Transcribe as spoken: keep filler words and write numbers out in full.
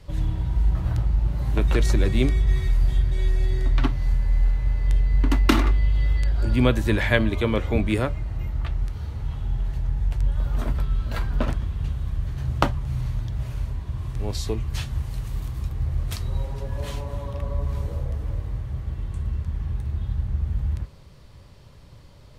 ده الترس القديم، دي مادة اللحام اللي كان ملحوم بيها. نوصل